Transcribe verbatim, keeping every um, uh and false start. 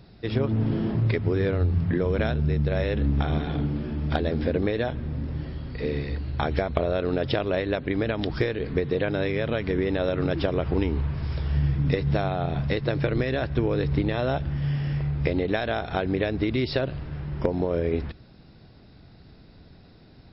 Ellos que pudieron lograr de traer a, a la enfermera eh, acá para dar una charla. Es la primera mujer veterana de guerra que viene a dar una charla a Junín. Esta, esta enfermera estuvo destinada en el ARA Almirante Irízar como